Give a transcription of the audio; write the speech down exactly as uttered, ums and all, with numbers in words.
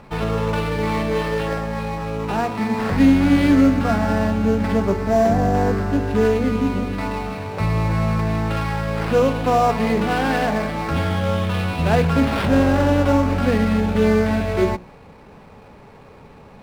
I can see reminders of a past decade, so far behind, like the shadows linger at the